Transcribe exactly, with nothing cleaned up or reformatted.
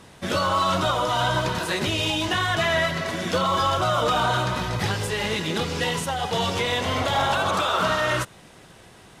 ロロは風になれ、ロロは風に乗ってさぼけんだ。